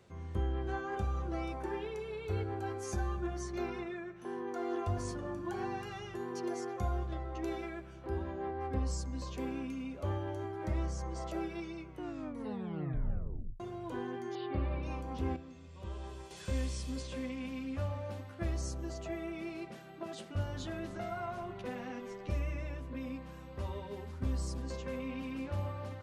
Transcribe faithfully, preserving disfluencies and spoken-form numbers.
Not only green when summer's here, but also wet, just cold and drear. Oh, Christmas tree, oh, Christmas tree, oh, unchanging. Christmas tree, oh, Christmas tree, much pleasure thou canst give me. Oh, Christmas tree, oh,